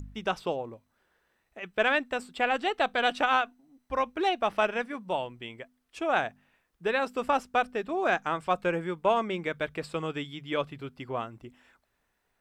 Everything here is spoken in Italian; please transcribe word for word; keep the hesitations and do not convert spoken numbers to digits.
tutti da solo. È veramente... Ass- cioè la gente appena c'ha un problema fa il review bombing. Cioè, The Last of Us parte due hanno fatto il review bombing perché sono degli idioti tutti quanti.